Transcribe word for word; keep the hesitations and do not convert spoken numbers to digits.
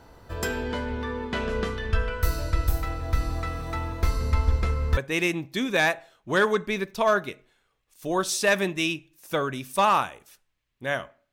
But they didn't do that. Where would be the target? four seventy thirty-five. Now,